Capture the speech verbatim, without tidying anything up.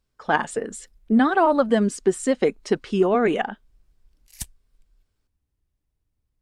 classes, not all of them specific to Peoria.